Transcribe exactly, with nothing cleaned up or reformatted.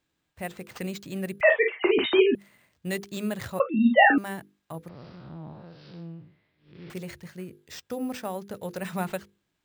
Perfektionist, innere Perfektionistin nicht immer kann eindämmen, aber vielleicht ein bisschen stummer schalten oder auch einfach